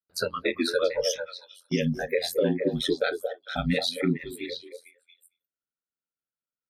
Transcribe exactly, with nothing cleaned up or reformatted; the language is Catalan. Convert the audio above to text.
cementiri Saragossa i en aquesta última ciutat a més filosofia.